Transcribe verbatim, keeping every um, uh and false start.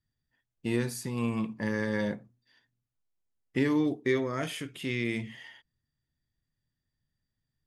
E assim, é, eu, eu acho que